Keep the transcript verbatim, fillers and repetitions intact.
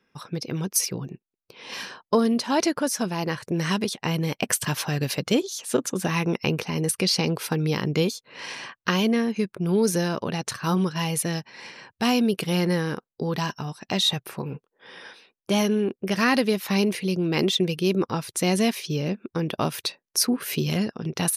auch mit Emotionen. Und heute kurz vor Weihnachten habe ich eine Extra-Folge für dich, sozusagen ein kleines Geschenk von mir an dich. Eine Hypnose oder Traumreise bei Migräne oder auch Erschöpfung. Denn gerade wir feinfühligen Menschen, wir geben oft sehr, sehr viel und oft zu viel und das